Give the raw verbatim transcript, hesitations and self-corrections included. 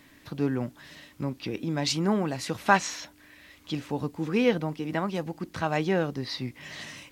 de long. Donc, euh, imaginons la surface qu'il faut recouvrir. Donc, évidemment qu'il y a beaucoup de travailleurs dessus.